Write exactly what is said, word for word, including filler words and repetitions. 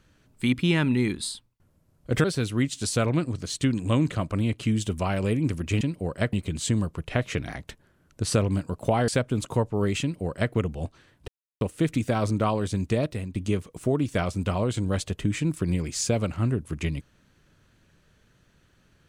V P M News. A trust has reached a settlement with a student loan company accused of violating the Virginia or Equity Consumer Protection Act. The settlement requires Acceptance Corporation or Equitable to settle fifty thousand dollars in debt and to give forty thousand dollars in restitution for nearly seven hundred Virginia